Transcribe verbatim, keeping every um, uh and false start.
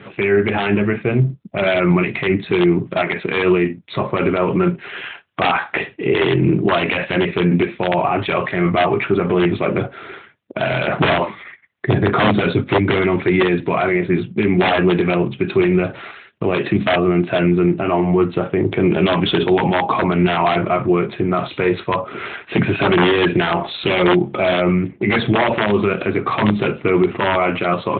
theory behind everything um, when it came to, I guess, early software development back in, well, I guess anything before Agile came about, which was, I believe, was like the, uh, well, the concepts have been going on for years, but I guess it's been widely developed between the, the late twenty tens and, and onwards, I think, and, and obviously it's a lot more common now. I've, I've worked in that space for six or seven years now, so um, I guess Waterfall as a, as a concept, though, before Agile sort